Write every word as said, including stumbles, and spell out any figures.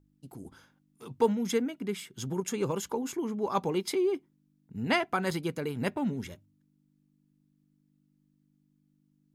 Pomůže mi, když zburcuji horskou službu a policii? Ne, pane řediteli, nepomůže.